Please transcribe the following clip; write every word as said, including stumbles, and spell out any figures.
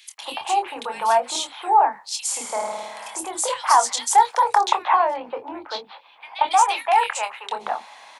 The pantry window, I've been sure, she said, because this house is just like Uncle Charlie's at Newbridge, and that is their pantry window.